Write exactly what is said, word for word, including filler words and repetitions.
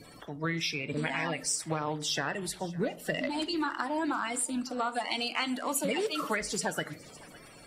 excruciating. My yeah. eye like swelled shut. It was horrific. Maybe my, I don't know, my eyes seem to love it. And, he, and also Maybe I think Chris just has like